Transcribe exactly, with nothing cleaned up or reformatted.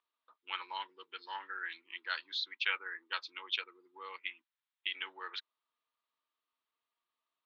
went along a little bit longer and, and got used to each other and got to know each other really well, he, he knew where it was.